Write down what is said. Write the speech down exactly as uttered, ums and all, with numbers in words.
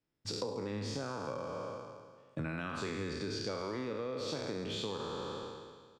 opening salvo and announcing his discovery of a second sorter.